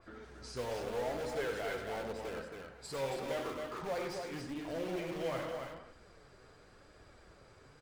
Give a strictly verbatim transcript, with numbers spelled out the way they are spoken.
So we're almost there, guys. We're almost there. So remember, Christ is the only one